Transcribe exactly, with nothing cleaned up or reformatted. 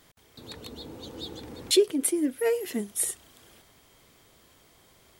She can see the ravens.